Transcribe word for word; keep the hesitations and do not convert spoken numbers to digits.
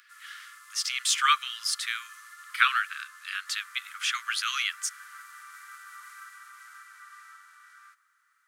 This team struggles to counter that and to you know, show resilience.